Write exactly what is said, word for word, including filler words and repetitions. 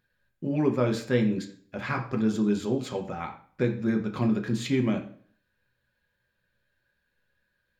All of those things have happened as a result of that. The the, the kind of the consumer